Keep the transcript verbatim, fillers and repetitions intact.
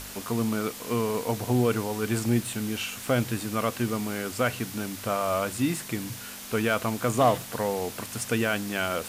коли ми е, обговорювали різницю між фентезі-наративами західним та азійським, то я там казав про протистояння